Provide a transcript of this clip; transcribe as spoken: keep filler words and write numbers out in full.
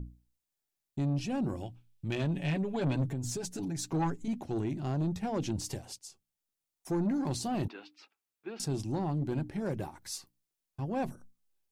In general, men and women consistently score equally on intelligence tests. For neuroscientists, this has long been a paradox. However,